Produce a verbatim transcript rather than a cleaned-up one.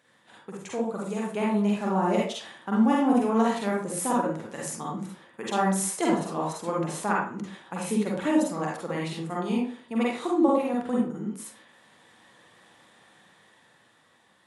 with talk of Yevgeny Nikolaevich, and when with your letter of the seventh of this month, which I am still at a loss to understand, I seek a personal explanation from you, you make humbugging appointments.